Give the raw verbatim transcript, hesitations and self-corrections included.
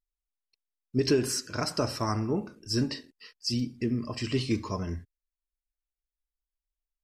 Mittels Rasterfahndung sind sie ihm auf die Schliche gekommen.